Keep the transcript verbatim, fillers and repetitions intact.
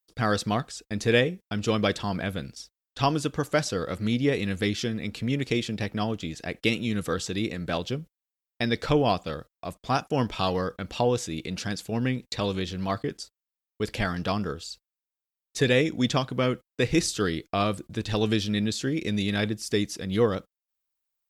Paris Marks, and today I'm joined by Tom Evans. Tom is a professor of media innovation and communication technologies at Ghent University in Belgium, and the co-author of Platform Power and Policy in Transforming Television Markets with Karen Donders. Today we talk about the history of the television industry in the United States and Europe,